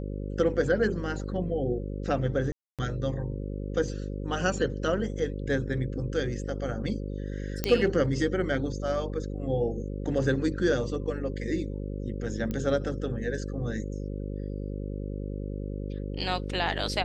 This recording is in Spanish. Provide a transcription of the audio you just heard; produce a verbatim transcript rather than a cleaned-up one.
Tropezar es más como, o sea, me parece más normal, pues más aceptable en- desde mi punto de vista para mí, porque Sí, pues a mí siempre me ha gustado pues como, como ser muy cuidadoso con lo que digo, y pues ya empezar a tartamudear es como de, no, claro, o sea.